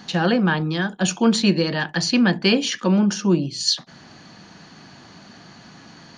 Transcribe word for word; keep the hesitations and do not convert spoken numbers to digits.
A Alemanya es considera a si mateix com un suís.